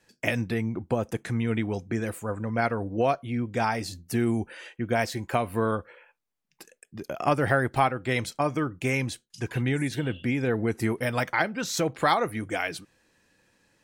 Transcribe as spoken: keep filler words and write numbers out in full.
ending, but the community will be there forever. No matter what you guys do, you guys can cover other Harry Potter games, other games. The community is going to be there with you. And like, I'm just so proud of you guys.